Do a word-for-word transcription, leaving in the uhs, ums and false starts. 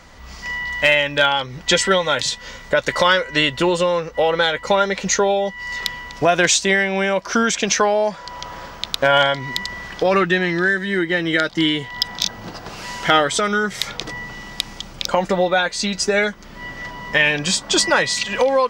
and um, just real nice. Got the climate, the dual zone automatic climate control, leather steering wheel, cruise control, um, auto dimming rear view. Again, you got the power sunroof, comfortable back seats there, and just just nice overall.